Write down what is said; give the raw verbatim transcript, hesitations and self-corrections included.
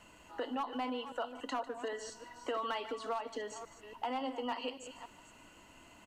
but not many ph- photographers, filmmakers, writers, and anything that hits